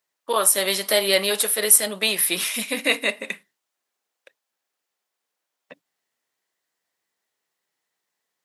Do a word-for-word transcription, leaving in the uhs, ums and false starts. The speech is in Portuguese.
Pô, você é vegetariana e eu te oferecendo bife?